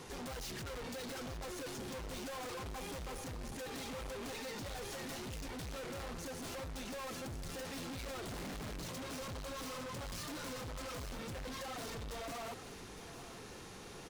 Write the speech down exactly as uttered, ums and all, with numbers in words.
Tırnağa çıkıyorum ve yanıma sesi doluyor. Aslında seni seviyorum ve gece seni düşünüyorum. Sesi doluyor, sesi seviliyor.